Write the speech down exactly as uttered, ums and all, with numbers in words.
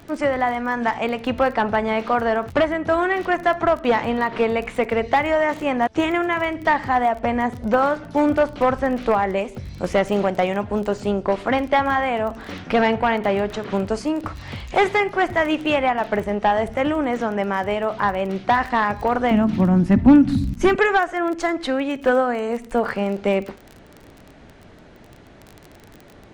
De la demanda, el equipo de campaña de Cordero presentó una encuesta propia en la que el exsecretario de Hacienda tiene una ventaja de apenas dos puntos porcentuales, o sea cincuenta y uno punto cinco, frente a Madero, que va en cuarenta y ocho punto cinco. Esta encuesta difiere a la presentada este lunes, donde Madero aventaja a Cordero por once puntos. Siempre va a ser un chanchullo y todo esto, gente.